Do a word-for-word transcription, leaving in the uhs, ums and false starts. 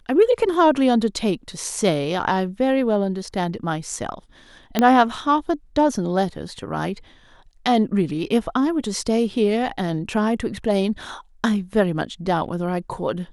I really can hardly undertake to say. I very well understand it myself, and I have half a dozen letters to write, and really, if I were to stay here and try to explain, I very much doubt whether I could.